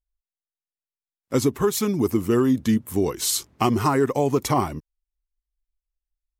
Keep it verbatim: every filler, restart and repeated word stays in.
As a person with a very deep voice, I'm hired all the time